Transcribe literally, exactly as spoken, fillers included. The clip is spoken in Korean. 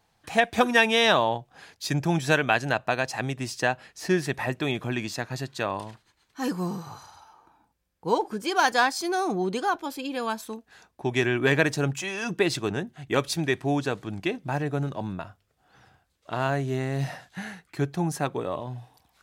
태평양이에요. 진통주사를 맞은 아빠가 잠이 드시자 슬슬 발동이 걸리기 시작하셨죠. 아이고, 그 그 집 아저씨는 어디가 아파서 이래 왔소? 고개를 외가리처럼 쭉 빼시고는 옆 침대 보호자분께 말을 거는 엄마. 아, 예, 교통사고요.